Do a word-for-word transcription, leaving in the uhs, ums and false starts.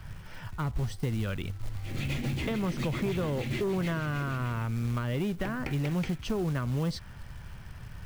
a posteriori. Hemos cogido una maderita y le hemos hecho una muesca